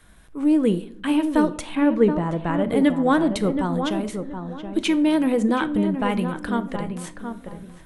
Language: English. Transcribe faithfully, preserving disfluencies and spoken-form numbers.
Really, I have felt terribly bad about it and have wanted to apologize, but your manner has not been inviting of confidence.